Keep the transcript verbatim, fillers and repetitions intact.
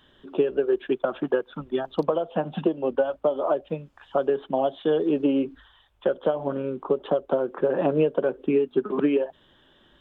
Care ਦੇ ਵਿੱਚ ਵੀ ਕਾਫੀ deaths ਹੁੰਦੀਆਂ। ਸੋ ਬੜਾ ਸੈਂਸਿਟਿਵ ਮੁੱਦਾ ਹੈ, ਪਰ ਆਈ ਥਿੰਕ ਸਾਡੇ ਸਮਾਜ 'ਚ ਇਹਦੀ ਚਰਚਾ ਹੋਣੀ ਕੁਛ ਹੱਦ ਤੱਕ ਅਹਿਮੀਅਤ ਰੱਖਦੀ ਹੈ, ਜ਼ਰੂਰੀ ਹੈ।